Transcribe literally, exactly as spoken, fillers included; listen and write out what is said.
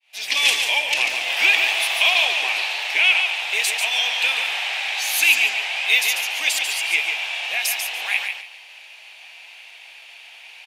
Oh my goodness. Oh my God. It's all done. See you. It's a Christmas gift. That's a wrap.